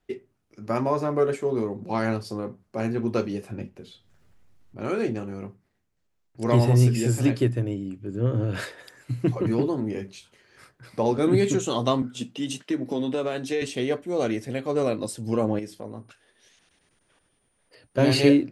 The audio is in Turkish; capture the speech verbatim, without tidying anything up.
Ben bazen böyle şey oluyorum. Vay anasını. Bence bu da bir yetenektir. Ben öyle inanıyorum. Vuramaması bir Yeteneksizlik yetenek. yeteneği gibi değil mi? Tabii oğlum geç. Dalga mı geçiyorsun? Adam ciddi ciddi bu konuda bence şey yapıyorlar. Yetenek alıyorlar. Nasıl vuramayız falan. Ben Yani şey